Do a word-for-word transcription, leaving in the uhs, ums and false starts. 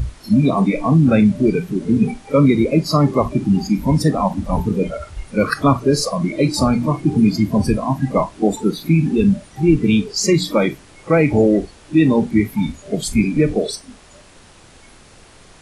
nie aan die aanlyn kode voldoen nie, kan jy die Uitsaai Klagtekommissie van Suid-Afrika verwittig. Rig klagtes aan die Uitsaai Klagtekommissie van Suid-Afrika, posbus vier een twee drie ses vyf, Craig Hall twee nul twee vier, of stuur e-pos